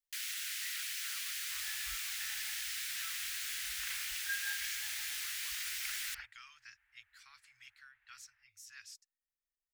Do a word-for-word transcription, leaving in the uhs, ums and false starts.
That a coffee maker doesn't exist.